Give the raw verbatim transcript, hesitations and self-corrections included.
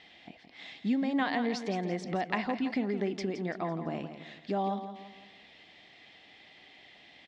You may not understand this, but I hope you can relate to it in your own way. Y'all,